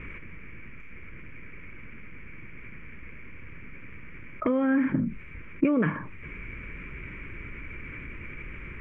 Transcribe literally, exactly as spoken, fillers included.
呃，用的。